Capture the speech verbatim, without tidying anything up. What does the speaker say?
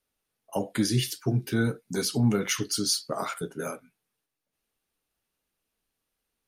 auch Gesichtspunkte des Umweltschutzes beachtet werden.